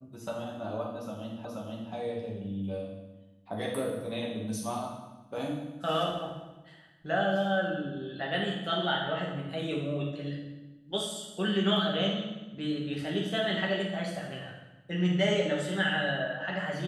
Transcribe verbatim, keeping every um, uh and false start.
كنت سمعنا او احنا سامعين سامعين حاجه غير الحاجات الكرتونيه اللي بنسمعها، فاهم؟ اه، لا لا، الاغاني تطلع الواحد من اي مود. ال- بص، كل نوع اغاني بي- بيخليك تعمل الحاجه اللي انت عايز تعملها. المتضايق لو سمع آه، حاجه حزينه